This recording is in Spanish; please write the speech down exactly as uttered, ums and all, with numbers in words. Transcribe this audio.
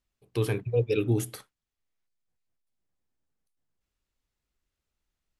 tu sentido del gusto.